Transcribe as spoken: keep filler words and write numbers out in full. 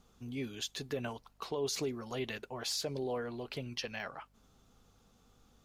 used to denote closely related or similar-looking genera.